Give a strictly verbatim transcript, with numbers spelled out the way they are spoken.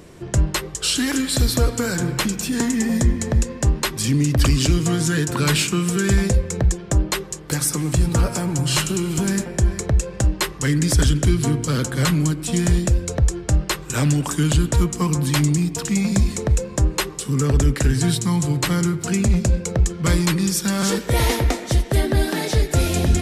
Chérie, ce soir pas de pitié. Dimitri, je veux être achevé. Personne viendra à mon chevet. Baby, ça je ne te veux pas qu'à moitié. L'amour que je te porte, Dimitri, tout l'or de Crésus n'en vaut pas le prix. Baby, ça je t'aime.